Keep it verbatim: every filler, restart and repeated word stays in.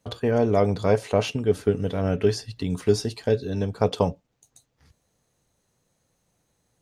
Material lagen drei Flaschen gefüllt mit einer durchsichtigen Flüssigkeit in dem Karton.